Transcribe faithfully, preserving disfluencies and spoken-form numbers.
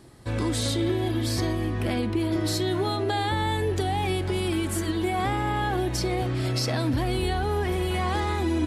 不是谁改变，是我们对彼此了解，像朋友一样